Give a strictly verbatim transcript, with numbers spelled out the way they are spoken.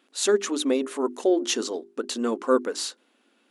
Search was made for a cold chisel, but to no purpose.